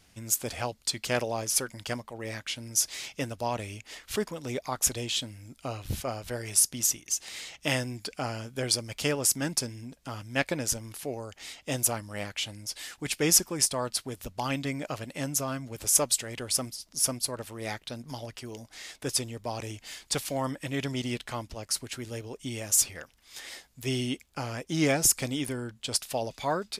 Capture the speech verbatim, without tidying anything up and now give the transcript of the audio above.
that help to catalyze certain chemical reactions in the body, frequently oxidation of uh, various species. And uh, there's a Michaelis-Menten uh, mechanism for enzyme reactions, which basically starts with the binding of an enzyme with a substrate or some, some sort of reactant molecule that's in your body to form an intermediate complex, which we label E S here. The uh, E S can either just fall apart